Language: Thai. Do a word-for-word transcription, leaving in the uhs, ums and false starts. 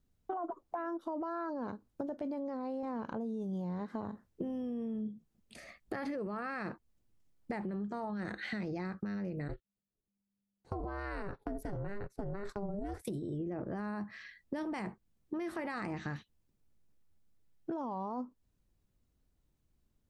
ถ้าเรามาจ้างเขาบ้างอ่ะมันจะเป็นยังไงอ่ะอะไรอย่างเงี้ยค่ะอืมแต่ถือว่าแบบน้ำตองอ่ะหายากมากเลยนะ เพราะว่าคนส่วนมากส่วนมากเขาเลือกสีหรือว่าเรื่องแบบไม่ค่อยได้อะค่ะหรอ